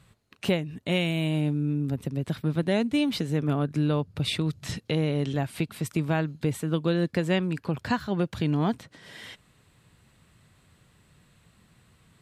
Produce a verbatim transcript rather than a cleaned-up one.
כן, ואתם בטח בוודאי יודעים שזה מאוד לא פשוט להפיק פסטיבל בסדר גודל כזה מכל כך הרבה בחינות.